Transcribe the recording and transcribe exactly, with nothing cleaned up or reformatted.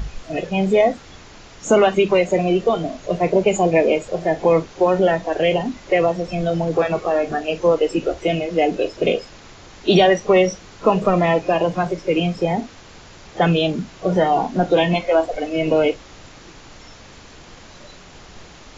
emergencias, solo así puedes ser médico, no. O sea, creo que es al revés. O sea, por, por la carrera te vas haciendo muy bueno para el manejo de situaciones de alto estrés. Y ya después, conforme agarras más experiencia, también, o sea, naturalmente vas aprendiendo esto.